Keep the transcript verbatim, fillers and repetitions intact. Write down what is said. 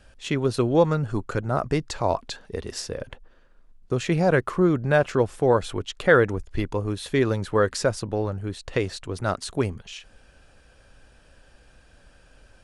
She was a woman who could not be taught, it is said, though she had a crude natural force which carried with people whose feelings were accessible and whose taste was not squeamish.